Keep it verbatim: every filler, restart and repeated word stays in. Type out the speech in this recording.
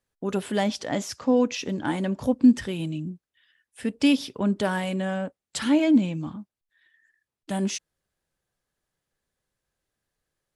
oder vielleicht als Coach in einem Gruppentraining für dich und deine Teilnehmer, dann